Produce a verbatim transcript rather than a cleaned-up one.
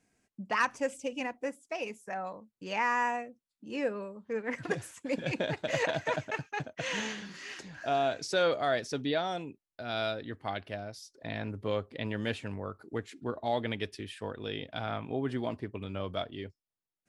Baptists taking up this space. So yeah, you who are listening. uh, so, all right. So beyond uh, your podcast and the book and your mission work, which we're all going to get to shortly, um, what would you want people to know about you?